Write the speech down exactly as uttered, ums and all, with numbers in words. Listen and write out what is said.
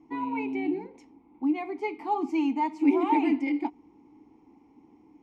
No, we didn't. We never did cozy. That's we right. We never did cozy.